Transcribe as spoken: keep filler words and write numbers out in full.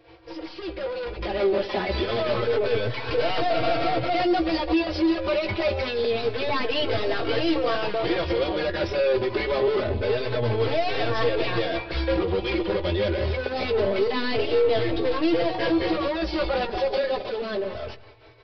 Sí que voy a invitar a Elsa. Esperando que la tía suya aparezca y me dé la harina, la prima. Mira, fuimos a la casa de mi prima Bula, de allá en la Cama Buena, que hacía niña los domingos por la mañana. Bueno, la harina, comida tan famosa para nosotros los cubanos.